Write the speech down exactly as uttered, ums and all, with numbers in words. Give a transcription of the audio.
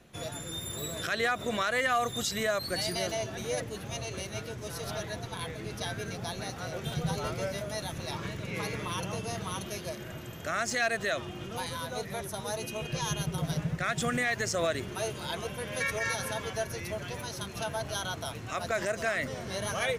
खाली आपको मारे या और कुछ लिया आपका? नहीं, नहीं, नहीं लिए कुछ मैंने लेने की कोशिश कर रहे थे, मैं ऑटो की चाबी निकालने निकालने के जब मैं रख लिया, खाली मारते गए मारते गए। कहाँ से आ रहे थे आप? मैं आमिरपेट सवारी छोड़ के आ रहा था। मैं कहाँ छोड़ने आए थे सवारी? मैं आमिरपेट पे छोड़ के सब इधर से छोड़ के मैं शमशाबाद जा रहा था। आपका घर कहाँ है? मेरा